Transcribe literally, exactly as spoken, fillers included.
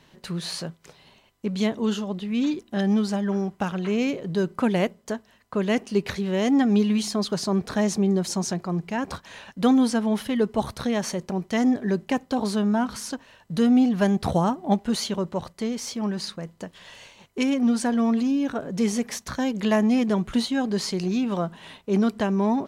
tous. Eh bien, aujourd'hui, nous allons parler de Colette, Colette l'écrivaine, mille huit cent soixante-treize à mille neuf cent cinquante-quatre, dont nous avons fait le portrait à cette antenne le quatorze mars deux mille vingt-trois. On peut s'y reporter si on le souhaite. Et nous allons lire des extraits glanés dans plusieurs de ses livres, et notamment